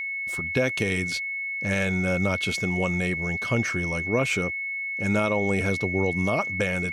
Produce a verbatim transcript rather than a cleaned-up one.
for decades, and uh, not just in one neighboring country like Russia. And not only has the world not banned it